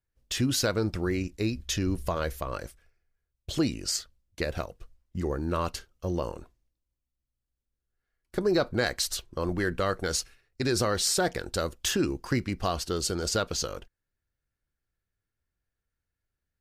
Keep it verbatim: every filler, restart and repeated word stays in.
two seven three, eight two five five. Please get help. You are not alone. Coming up next on Weird Darkness, it is our second of two creepypastas in this episode.